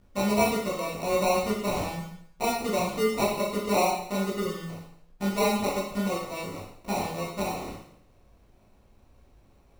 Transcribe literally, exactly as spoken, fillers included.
and the legislative are about to stand, accidentally set up the glass from the beam, and then set up the motor, and the